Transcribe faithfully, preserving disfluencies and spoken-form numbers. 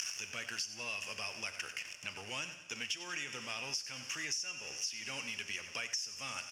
that bikers love about Lectric. Number one, the majority of their models come pre-assembled, so you don't need to be a bike savant